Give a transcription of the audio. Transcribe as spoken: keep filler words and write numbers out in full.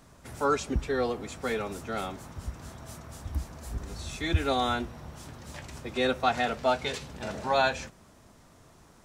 First material that we sprayed on the drum. Let's shoot it on. Again, if I had a bucket and a brush,